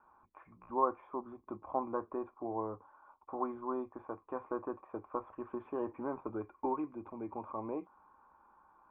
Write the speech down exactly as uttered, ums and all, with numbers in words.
tu dois, tu sois obligé de te prendre la tête pour, euh, pour y jouer, que ça te casse la tête, que ça te fasse réfléchir, et puis même ça doit être horrible de tomber contre un mec.